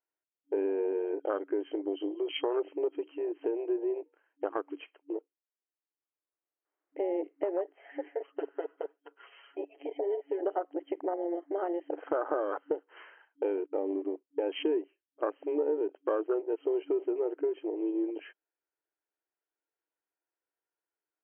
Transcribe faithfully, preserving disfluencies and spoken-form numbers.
Ee, arkadaşım bozuldu. Sonrasında peki senin dediğin ya haklı çıktık mı? Ee, evet. İki sene sürdü haklı çıkmam ama maalesef. Evet, anladım. Ya yani şey aslında evet bazen de sonuçta senin arkadaşın onun iyiliğini düşün.